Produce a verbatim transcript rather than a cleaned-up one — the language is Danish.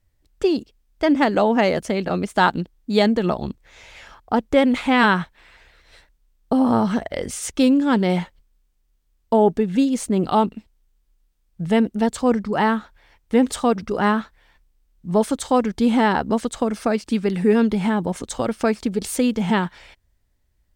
Fordi den her lov her, jeg talte om i starten, janteloven, og den her åh, skingrende overbevisning om, hvem, hvad tror du, du er? Hvem tror du, du er? Hvorfor tror du det her? Hvorfor tror du folk, de vil høre om det her? Hvorfor tror du folk, de vil se det her?